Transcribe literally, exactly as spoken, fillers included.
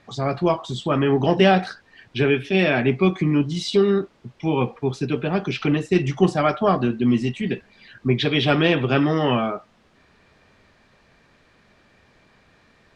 conservatoire, que ce soit même au Grand Théâtre. J'avais fait à l'époque une audition pour, pour cet opéra que je connaissais du conservatoire de, de mes études, mais que j'avais jamais vraiment... Euh,